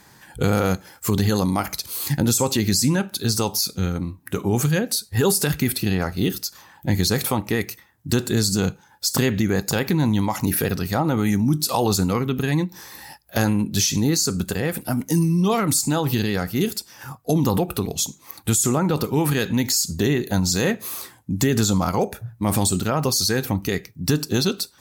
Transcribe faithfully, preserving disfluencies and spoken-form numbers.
uh, voor de hele markt. En dus wat je gezien hebt, is dat uh, de overheid heel sterk heeft gereageerd en gezegd van, kijk, dit is de streep die wij trekken en je mag niet verder gaan en je moet alles in orde brengen. En de Chinese bedrijven hebben enorm snel gereageerd om dat op te lossen. Dus zolang dat de overheid niks deed en zei, deden ze maar op. Maar van zodra dat ze zeiden van, kijk, dit is het,